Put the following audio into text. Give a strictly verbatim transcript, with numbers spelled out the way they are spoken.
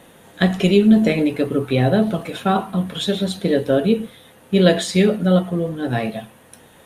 Adquirir una tècnica apropiada pel que fa al procés respiratori i l'acció de la columna d'aire.